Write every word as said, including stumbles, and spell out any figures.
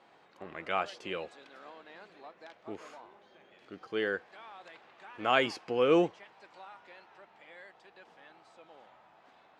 Oh my gosh, Teal. Oof. Good clear. Nice, Blue.